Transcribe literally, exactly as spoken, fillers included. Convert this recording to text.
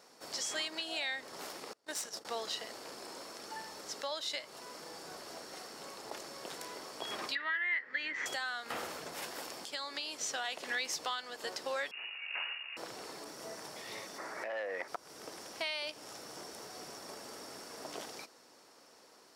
Just leave me here. This is bullshit. It's bullshit. Do you want to at least, um, kill me so I can respawn with a torch? Hey. Hey.